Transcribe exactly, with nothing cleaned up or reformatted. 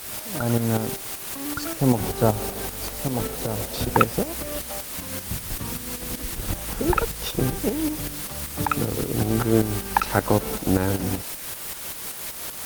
아니면 시켜 먹자. 시켜 먹자. 집에서. 그렇지. 오늘 작업만